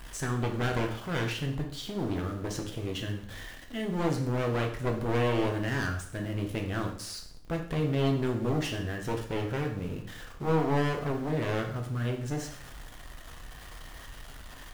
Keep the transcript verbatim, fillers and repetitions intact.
It sounded rather harsh and peculiar on this occasion, and was more like the bray of an ass than anything else, but they made no motion as if they heard me, or were aware of my existence.